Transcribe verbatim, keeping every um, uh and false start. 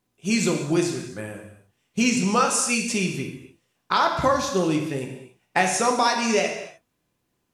he's a wizard, man. He's must-see T V. I personally think, as somebody that